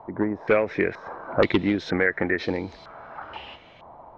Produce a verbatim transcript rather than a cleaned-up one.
degrees Celsius. I could use some air conditioning.